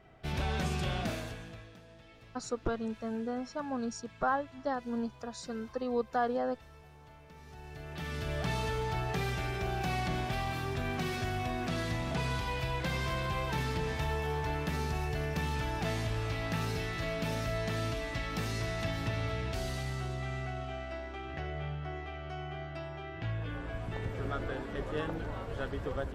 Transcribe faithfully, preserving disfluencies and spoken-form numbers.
La Superintendencia Municipal de Administración Tributaria de Je m'appelle Étienne, j'habite au Vatican.